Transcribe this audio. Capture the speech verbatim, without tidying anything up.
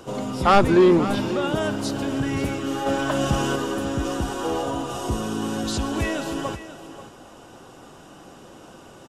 Sadly.